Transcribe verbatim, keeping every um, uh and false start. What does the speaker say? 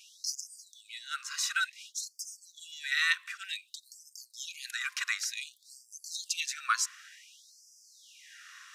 사실은 의 표는 이렇게 돼 있어요. 지금 말씀